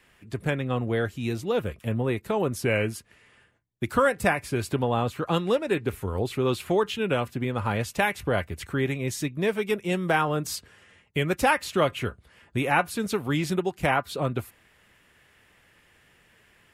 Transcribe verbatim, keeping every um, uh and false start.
depending on where he is living. And Malia Cohen says the current tax system allows for unlimited deferrals for those fortunate enough to be in the highest tax brackets, creating a significant imbalance in the tax structure. The absence of reasonable caps on deferrals